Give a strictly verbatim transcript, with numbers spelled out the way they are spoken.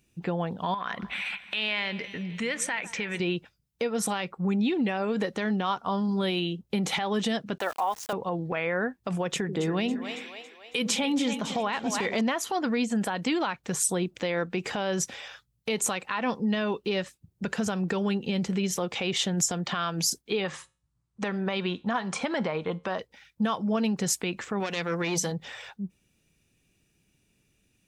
going on. And this activity, it was like when you know that they're not only intelligent, but they're also aware of what you're doing, it changes the whole atmosphere. And that's one of the reasons I do like to sleep there, because it's like, I don't know if, because I'm going into these locations sometimes, if they're maybe not intimidated, but not wanting to speak for whatever reason.